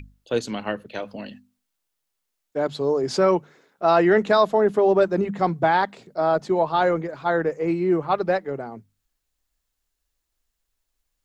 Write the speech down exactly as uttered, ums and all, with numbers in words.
place in my heart for California. Absolutely. So uh, you're in California for a little bit, then you come back uh, to Ohio and get hired at A U. How did that go down?